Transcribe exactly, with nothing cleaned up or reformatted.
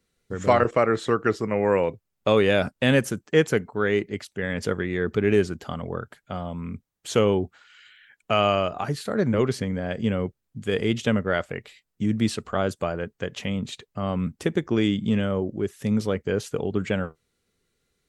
firefighter circus in the world. Oh yeah. And it's a, it's a great experience every year, but it is a ton of work. Um, so, uh, I started noticing that, you know, the age demographic, you'd be surprised by that, that changed. Um, typically, you know, with things like this, the older generation